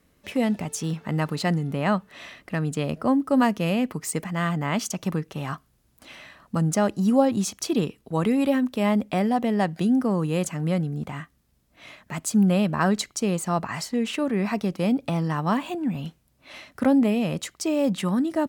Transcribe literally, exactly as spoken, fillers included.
표현까지 만나보셨는데요. 그럼 이제 꼼꼼하게 복습 하나하나 시작해 볼게요. 먼저 이월 이십칠일 월요일에 함께한 엘라벨라 빙고의 장면입니다. 마침내 마을 축제에서 마술 쇼를 하게 된 엘라와 헨리. 그런데 축제에 조니가